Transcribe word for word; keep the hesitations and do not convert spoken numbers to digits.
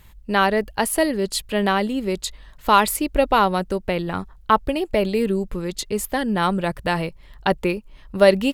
ਨਾਰਦ ਅਸਲ ਵਿੱਚ ਪ੍ਰਣਾਲੀ ਵਿੱਚ ਫ਼ਾਰਸੀ ਪ੍ਰਭਾਵਾਂ ਤੋਂ ਪਹਿਲਾਂ ਆਪਣੇ ਪਹਿਲੇ ਰੂਪ ਵਿੱਚ ਇਸ ਦਾ ਨਾਮ ਰੱਖਦਾ ਹੈ ਅਤੇ ਵਰਗੀਕਰਨ